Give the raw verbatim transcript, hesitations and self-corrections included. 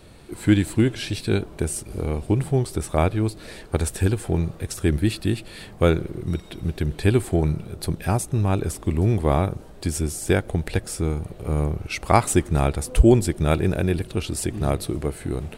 Für die frühe Geschichte des äh, Rundfunks, des Radios, war das Telefon extrem wichtig, weil mit, mit dem Telefon zum ersten Mal es gelungen war, dieses sehr komplexe äh, Sprachsignal, das Tonsignal in ein elektrisches Signal zu überführen.